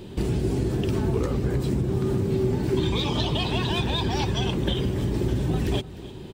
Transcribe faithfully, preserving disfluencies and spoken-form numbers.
What up, Benji?